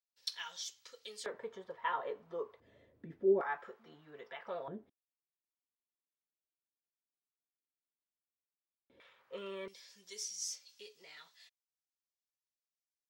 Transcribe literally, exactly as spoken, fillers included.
I'll put, insert pictures of how it looked before I put the unit back on. And this is it now.